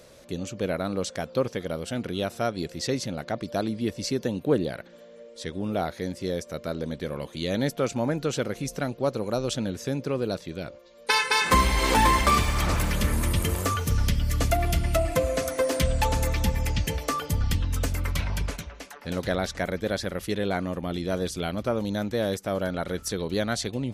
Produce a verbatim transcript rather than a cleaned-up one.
que no superarán los catorce grados en Riaza, dieciséis en la capital y diecisiete en Cuéllar. Según la Agencia Estatal de Meteorología, en estos momentos se registran cuatro grados en el centro de la ciudad. En lo que a las carreteras se refiere, la normalidad es la nota dominante a esta hora en la red segoviana, según